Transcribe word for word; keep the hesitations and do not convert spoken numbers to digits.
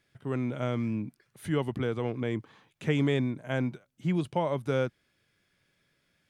and um, a few other players I won't name came in, and he was part of the